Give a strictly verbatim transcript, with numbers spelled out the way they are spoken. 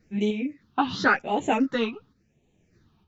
leaf oh. shark or something.